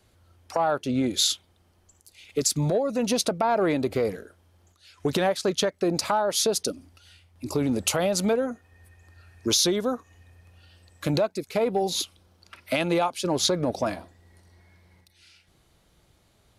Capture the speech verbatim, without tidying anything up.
prior to use. It's more than just a battery indicator. We can actually check the entire system, including the transmitter, receiver, conductive cables, and the optional signal clamp.